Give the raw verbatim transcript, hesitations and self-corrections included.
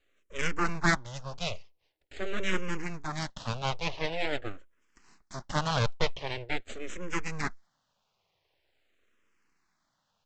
일본과 미국이 터무니없는 행동을 강하게 항의하고 북한을 압박하는 데 중심적인 역할을